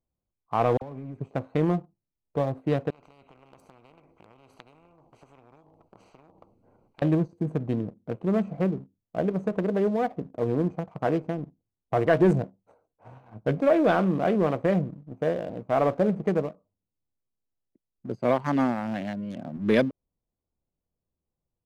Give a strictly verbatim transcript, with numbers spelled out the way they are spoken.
على بابا بيجي يخش على الخيمة، تقعد فيها تلاقي تلاقي كلهم مستندين يقعدوا يستجموا يشوفوا الغروب والشروق. قال لي بص تنسى الدنيا. قلت له ماشي حلو. قال لي بس هي تجربة يوم واحد أو يومين، مش هضحك عليك يعني، بعد كده هتزهق. قلت له أيوه يا عم، أيوه أنا فاهم فا- فأنا بتكلم في كده بقى. بصراحة أنا يعني بجد